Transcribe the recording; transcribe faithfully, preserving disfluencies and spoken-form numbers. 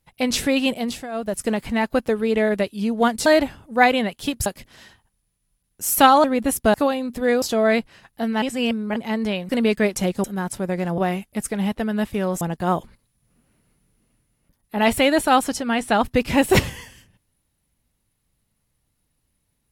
intriguing intro that's going to connect with the reader that you want to. Writing that keeps a solid read this book, going through the story, and that easy ending. It's going to be a great takeaway, and that's where they're going to weigh. It's going to hit them in the feels. Want to go. And I say this also to myself because